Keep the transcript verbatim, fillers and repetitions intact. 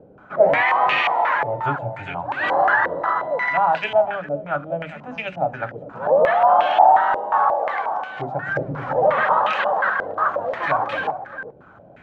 어, 그건 그죠. 나 아들 낳으면 나중에 아들 낳으면 스타지 같은 아들 낳고 싶어. 보셨어요?